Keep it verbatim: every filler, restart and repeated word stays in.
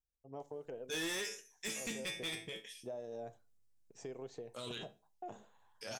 No me puedo creer. Eh. Okay, okay. Ya, ya, ya. Sí, rushé. Vale. Ya.